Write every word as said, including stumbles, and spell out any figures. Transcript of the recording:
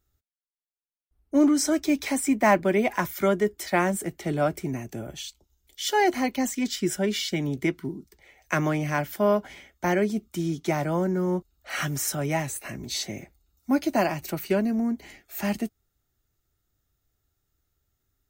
اون روزها که کسی درباره افراد ترنس اطلاعاتی نداشت. شاید هر کسی یه چیزهایی شنیده بود، اما این حرفا برای دیگران و همسایه است همیشه. ما که در اطرافیانمون فرد